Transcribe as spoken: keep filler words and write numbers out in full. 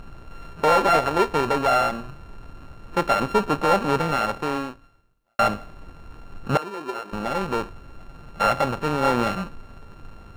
Với các em không biết thì bây giờ cái cảm xúc của cô út như thế nào khi à, đến bây giờ mình mới được ở trong một cái ngôi nhà